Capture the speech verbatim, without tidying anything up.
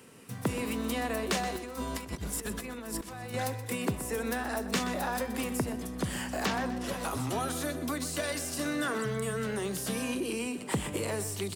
Ты Венера, я Юпитер, ты Москва, я Питер, на одной орбите. А, а может быть, счастье нам не найти, если